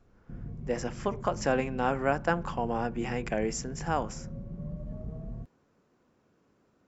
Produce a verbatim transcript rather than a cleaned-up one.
there is a food court selling Navratan Korma behind Garrison's house